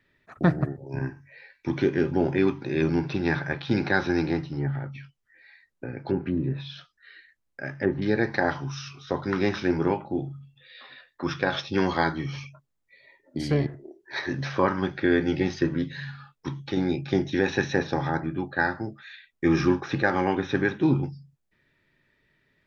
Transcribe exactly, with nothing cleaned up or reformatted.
Eh, Porque, eh, bom, eu, eu não tinha, aqui em casa ninguém tinha rádio, eh, com pilhas. Eh, Havia era carros, só que ninguém se lembrou que, o- que os carros tinham rádios. E Sim. de forma que ninguém sabia, porque quem, quem tivesse acesso ao rádio do carro, eu juro que ficava logo a saber tudo.